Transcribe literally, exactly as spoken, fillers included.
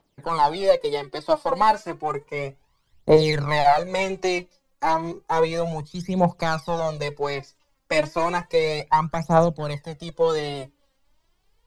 con la vida que ya empezó a formarse, porque eh, realmente han ha habido muchísimos casos donde pues personas que han pasado por este tipo de